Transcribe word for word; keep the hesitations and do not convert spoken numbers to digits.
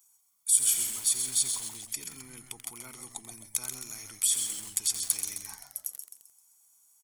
Sus filmaciones se convirtieron en el popular documental La erupción del Monte Santa Elena.